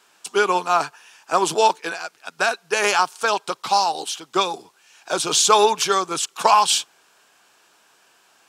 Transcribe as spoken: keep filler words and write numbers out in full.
hospital, and I, I was walking. That day I felt the calls to go as a soldier of this cross.